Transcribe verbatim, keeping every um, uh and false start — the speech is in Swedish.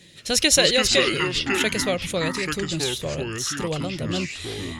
Sen ska jag, säga, jag ska försöka svara på frågan. Jag tycker att Torbjörn svarar strålande. Men